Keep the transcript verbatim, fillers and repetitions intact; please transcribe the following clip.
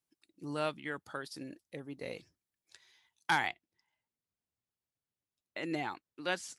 Love your person every day. All right. And now let's